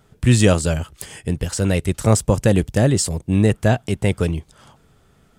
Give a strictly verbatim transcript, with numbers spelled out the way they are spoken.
plusieurs heures. Une personne a été transportée à l'hôpital et son état est inconnu.